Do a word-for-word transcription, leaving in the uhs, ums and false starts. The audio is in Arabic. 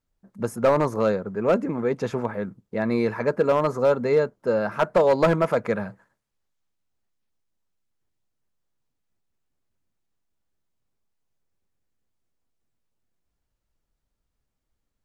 بس ده وانا صغير، دلوقتي ما بقيتش اشوفه حلو، يعني الحاجات اللي وانا صغير ديت آه، حتى والله ما فاكرها.